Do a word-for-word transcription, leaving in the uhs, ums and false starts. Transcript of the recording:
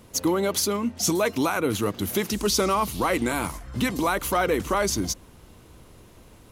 It's going up soon? Select ladders are up to fifty percent off right now. Get Black Friday prices